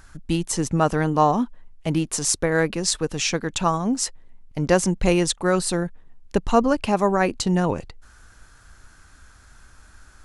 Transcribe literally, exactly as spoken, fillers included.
beats his mother-in-law and eats asparagus with a sugar tongs and doesn't pay his grocer, the public have a right to know it.